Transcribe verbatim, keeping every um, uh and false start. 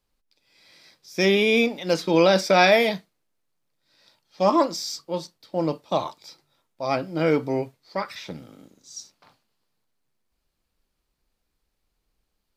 Seen in a school essay, France was torn apart by noble fractions.